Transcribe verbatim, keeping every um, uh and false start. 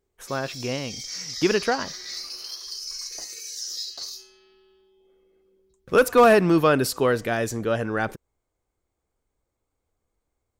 slash gang. Give it a try. Let's go ahead and move on to scores, guys, and go ahead and wrap